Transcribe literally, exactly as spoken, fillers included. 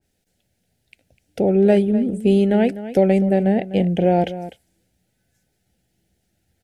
தொல்லையும் வீணாய்த் தொலைந்தன" என்றார்.